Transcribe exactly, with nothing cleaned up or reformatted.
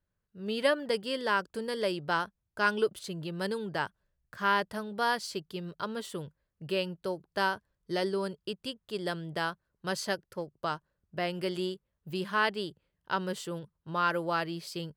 ꯃꯤꯔꯝꯗꯒꯤ ꯂꯥꯛꯇꯨꯅ ꯂꯩꯕ ꯀꯥꯡꯂꯨꯞꯁꯤꯡꯒꯤ ꯃꯅꯨꯡꯗ ꯈꯥ ꯊꯪꯕ ꯁꯤꯛꯀꯤꯝ ꯑꯃꯁꯨꯡ ꯒꯦꯡꯇꯣꯛꯇ ꯂꯂꯣꯟ ꯏꯇꯤꯛꯀꯤ ꯂꯝꯗ ꯃꯁꯛ ꯊꯣꯛꯄ ꯕꯦꯡꯒꯂꯤ, ꯕꯤꯍꯥꯔꯤ ꯑꯃꯁꯨꯡ ꯃꯥꯔꯋꯥꯔꯤꯁꯤꯡ